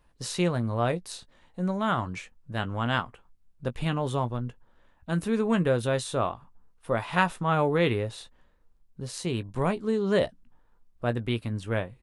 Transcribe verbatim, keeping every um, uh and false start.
The ceiling lights in the lounge then went out. The panels opened, and through the windows I saw, for a half-mile radius, the sea brightly lit by the beacon's rays.